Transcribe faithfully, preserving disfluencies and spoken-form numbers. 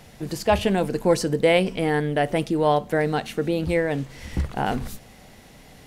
discussion over the course of the day, and I thank you all very much for being here, and um,